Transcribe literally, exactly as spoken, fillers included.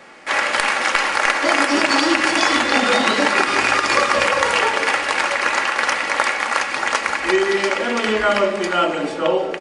Y hemos llegado al final del show.